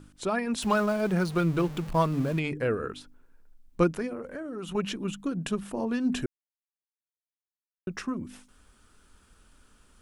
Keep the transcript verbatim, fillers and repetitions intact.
Science, my lad, has been built upon many errors, but they are errors which it was good to fall into. The truth.